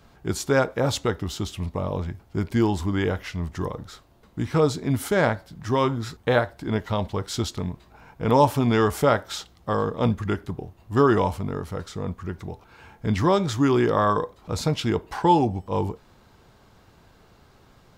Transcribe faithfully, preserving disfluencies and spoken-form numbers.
It's that aspect of systems biology that deals with the action of drugs. Because, in fact, drugs act in a complex system, and often their effects are unpredictable. Very often their effects are unpredictable. And drugs really are essentially a probe of